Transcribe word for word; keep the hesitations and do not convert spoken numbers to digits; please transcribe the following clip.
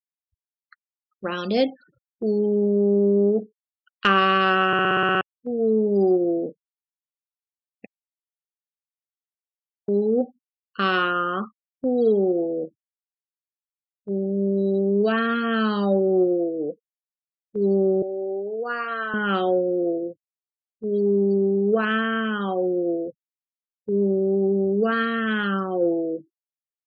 rounded, oo, ah, ooh, ooh, ah, ooh, wow, wow, wow, wow.